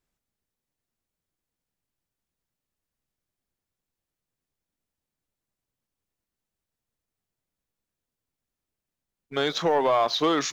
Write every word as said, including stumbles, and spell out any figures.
没错吧？所以说。